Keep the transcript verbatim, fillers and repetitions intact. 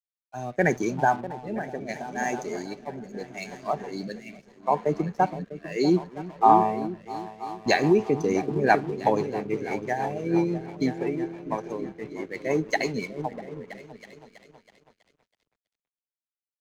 Ờ, cái này chị yên tâm, nếu mà trong ngày hôm nay chị không nhận được hàng nữa thì bên em sẽ có cái chính sách để, ờ, giải quyết cho chị cũng như là bồi thường cho chị cái chi phí, bồi thường cho chị về cái trải nghiệm không